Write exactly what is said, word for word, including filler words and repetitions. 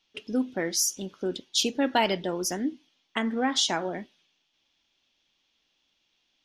bloopers include "Cheaper by the Dozen" and "Rush Hour".